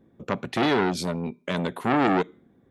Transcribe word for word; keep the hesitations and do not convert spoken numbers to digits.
puppeteers and and the crew